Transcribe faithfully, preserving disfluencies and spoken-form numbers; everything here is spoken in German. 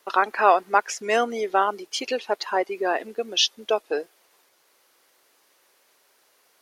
Ranka und Max Mirnyi waren die Titelverteidiger im gemischten Doppel.